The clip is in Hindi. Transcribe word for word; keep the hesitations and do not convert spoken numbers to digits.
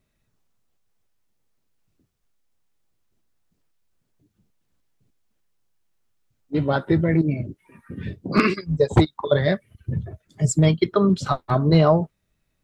ये बातें बड़ी हैं। जैसे एक और है इसमें कि तुम सामने आओ